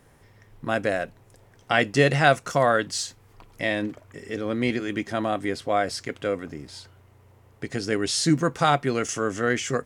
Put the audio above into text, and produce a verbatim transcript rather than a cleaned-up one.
My bad. I did have cards, and it'll immediately become obvious why I skipped over these. Because they were super popular for a very short